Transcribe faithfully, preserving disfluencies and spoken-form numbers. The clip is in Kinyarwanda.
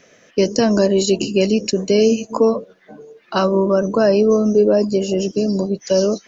yatangarije Kigali Today ko abo barwayi bombi bagejejwe mu bitaro